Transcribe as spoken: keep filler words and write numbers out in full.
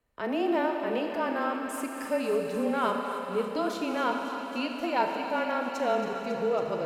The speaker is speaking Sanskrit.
अनेन अनेकानां सिक्ख् योद्धॄणां, निर्दोषिणां तीर्थयात्रिकाणां च मृत्युः अभवत्।